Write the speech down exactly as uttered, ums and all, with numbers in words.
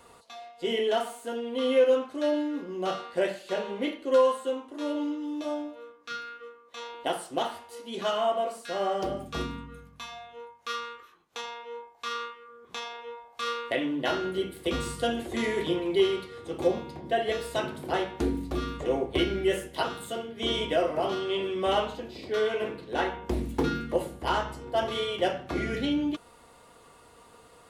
Sie lassen ihren Brummer köchern mit großem Brummer, das macht die Haber satt. Wenn dann die Pfingsten für ihn geht, so kommt der Liebsacht feit, so hin wir's tanzen wieder ran in manchen schönen Kleid, wo Fahrt dann wieder für ihn geht.